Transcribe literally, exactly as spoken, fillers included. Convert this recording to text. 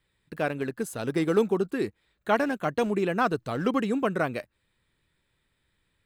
காரங்களுக்கு சலுகைகளும் கொடுத்து கடன கட்ட முடியலனா அத தள்ளுபடியும் பண்றாங்க.